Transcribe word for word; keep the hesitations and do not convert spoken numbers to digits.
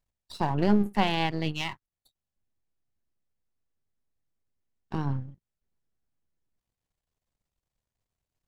ขอเรื่องแฟนอะไรเงี้ยอ่า